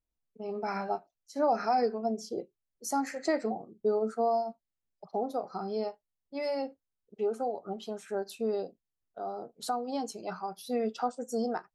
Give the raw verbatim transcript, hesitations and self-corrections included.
明白了。其实我还有一个问题，像是这种，比如说红酒行业，因为比如说我们平时去呃商务宴请也好，去超市自己买。